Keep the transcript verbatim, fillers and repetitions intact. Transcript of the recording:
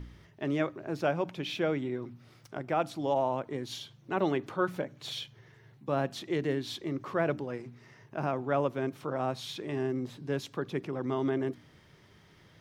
And yet, as I hope to show you, uh, God's law is not only perfect, but it is incredibly uh, relevant for us in this particular moment. And